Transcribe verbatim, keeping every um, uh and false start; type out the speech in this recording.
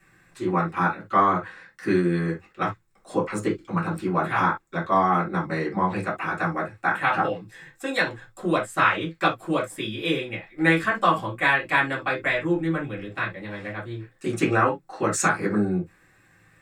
จีวรพระก็คือรับขวดพลาสติกเอามาทำจีวรพระแล้วก็นำไปมอบให้กับพระตามวัดต่างๆครับผมซึ่งอย่างขวดใสกับขวดสีเองเนี่ยในขั้นตอนของการการนำไปแปรรูปนี่มันเหมือนหรือต่างกันยังไงนะครับพี่จริงๆแล้วขวดใสมัน